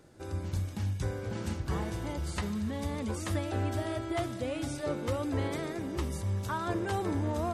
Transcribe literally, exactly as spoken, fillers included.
I've had so many say that the days of romance are no more.